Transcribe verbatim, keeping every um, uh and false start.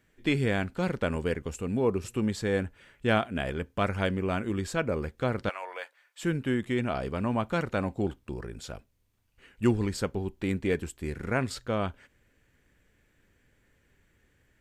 tiheään kartanoverkoston muodostumiseen, ja näille parhaimmillaan yli sadalle kartanolle syntyikin aivan oma kartanokulttuurinsa. Juhlissa puhuttiin tietysti ranskaa,